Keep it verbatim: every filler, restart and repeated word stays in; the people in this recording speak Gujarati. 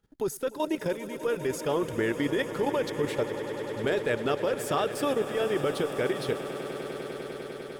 પુસ્તકોની ખરીદી પર ડિસ્કાઉન્ટ મેળવીને ખૂબ જ ખુશ હતો. મેં તેમના પર સાતસો રૂપિયાની બચત કરી છે.